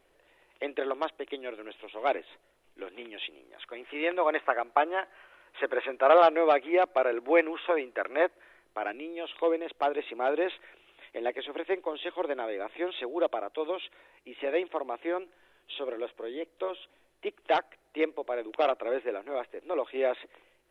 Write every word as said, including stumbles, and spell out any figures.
entre los más pequeños de nuestros hogares, los niños y niñas. Coincidiendo con esta campaña, se presentará la nueva guía para el buen uso de Internet para niños, jóvenes, padres y madres, en la que se ofrecen consejos de navegación segura para todos y se da información sobre los proyectos Tic Tac, Tiempo para Educar a través de las nuevas tecnologías,